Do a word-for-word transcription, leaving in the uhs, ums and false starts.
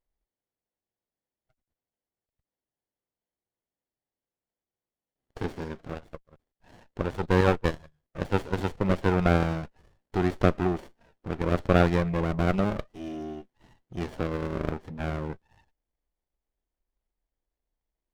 Sí, sí, por eso, por por eso te digo que eso es, eso es como ser una turista plus, porque vas con alguien de la mano y, y eso al final